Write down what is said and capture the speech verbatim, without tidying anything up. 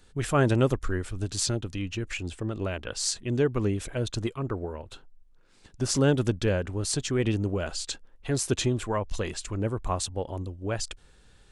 We find another proof of the descent of the Egyptians from Atlantis in their belief as to the underworld. This land of the dead was situated in the west, hence the tombs were all placed, whenever possible, on the west.